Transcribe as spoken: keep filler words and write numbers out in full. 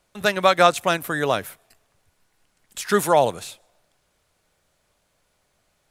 One thing about God's plan for your life. It's true for all of us.